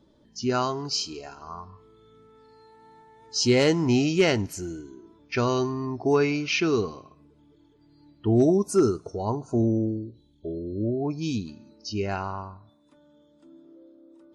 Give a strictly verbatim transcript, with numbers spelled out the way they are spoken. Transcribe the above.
将霞。衔泥燕子争归舍，独自狂夫不忆家。